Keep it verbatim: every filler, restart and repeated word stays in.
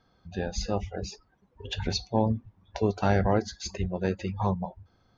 Their surface, which respond to thyroid-stimulating hormone.